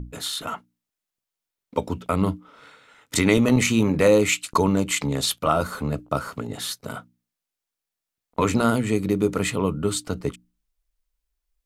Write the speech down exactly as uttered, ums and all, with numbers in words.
Esa. Pokud ano, přinejmenším déšť konečně spláchne pach města. Možná, že kdyby pršelo dostatečně